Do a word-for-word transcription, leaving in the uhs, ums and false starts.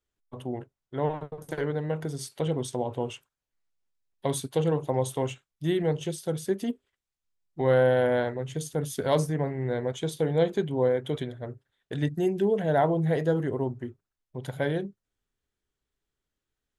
طول، اللي هو تقريبا المركز الستاشر والسبعتاشر أو الستاشر والخمستاشر. دي مانشستر سيتي ومانشستر س- قصدي من مانشستر يونايتد وتوتنهام. الاتنين دول هيلعبوا نهائي دوري أوروبي، متخيل؟